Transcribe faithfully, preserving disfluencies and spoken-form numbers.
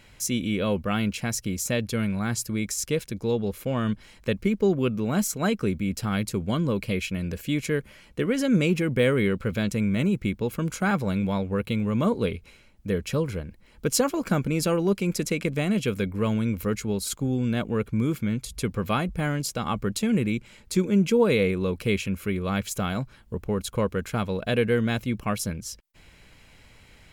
C E O Brian Chesky said during last week's Skift Global Forum that people would less likely be tied to one location in the future. There is a major barrier preventing many people from traveling while working remotely: their children. But several companies are looking to take advantage of the growing virtual school network movement to provide parents the opportunity to enjoy a location-free lifestyle, reports corporate travel editor Matthew Parsons.